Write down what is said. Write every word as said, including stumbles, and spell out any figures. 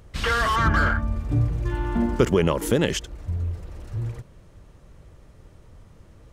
Your armor. But we're not finished.